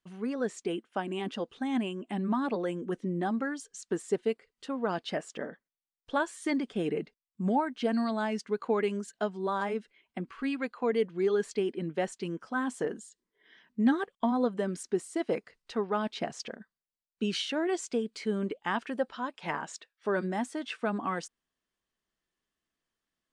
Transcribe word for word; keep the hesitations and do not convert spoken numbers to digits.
real estate financial planning and modeling with numbers specific to Rochester, plus syndicated, more generalized recordings of live and pre-recorded real estate investing classes, not all of them specific to Rochester. Be sure to stay tuned after the podcast for a message from our